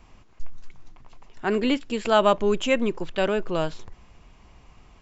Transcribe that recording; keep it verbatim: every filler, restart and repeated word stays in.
английские слова по учебнику второй класс